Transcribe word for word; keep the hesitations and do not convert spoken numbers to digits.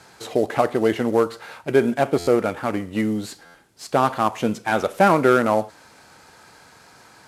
this whole calculation works. I did an episode on how to use stock options as a founder, and I'll